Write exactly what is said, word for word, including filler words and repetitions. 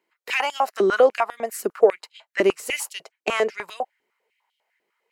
cutting off the little government support that existed and revoking